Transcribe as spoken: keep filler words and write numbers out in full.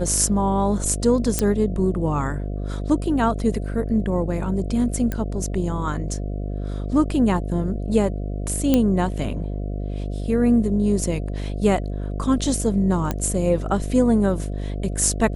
A small, still deserted boudoir, looking out through the curtained doorway on the dancing couples beyond. Looking at them, yet seeing nothing. Hearing the music, yet conscious of naught save a feeling of expectancy.